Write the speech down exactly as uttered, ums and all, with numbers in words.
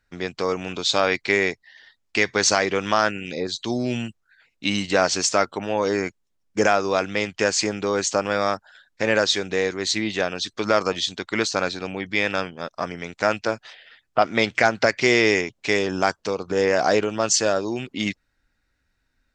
También todo el mundo sabe que, que pues Iron Man es Doom y ya se está como eh, gradualmente haciendo esta nueva generación de héroes y villanos y pues la verdad yo siento que lo están haciendo muy bien, a, mí a- a mí me encanta. Ah, Me encanta que, que el actor de Iron Man sea Doom y